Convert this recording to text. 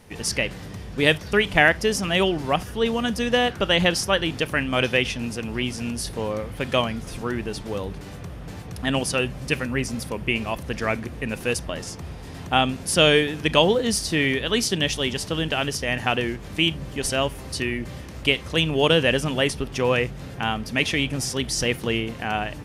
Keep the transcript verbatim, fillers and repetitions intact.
escape. We have three characters, and they all roughly want to do that, but they have slightly different motivations and reasons for, for going through this world. And also different reasons for being off the drug in the first place. Um, so the goal is to, at least initially, just to learn to understand how to feed yourself, to get clean water that isn't laced with joy, um, to make sure you can sleep safely, uh,